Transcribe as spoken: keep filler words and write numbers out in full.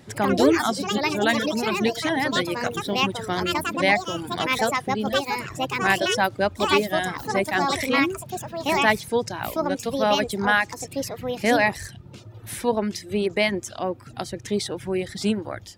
het kan doen, als het, zolang het moet als luxe, hè, dat je kan, soms moet je gewoon werken om ook geld te verdienen. Maar dat zou ik wel proberen, zeker aan het begin, een tijdje vol te houden. Omdat toch wel wat je maakt heel erg vormt wie je bent, ook als actrice of hoe je gezien wordt.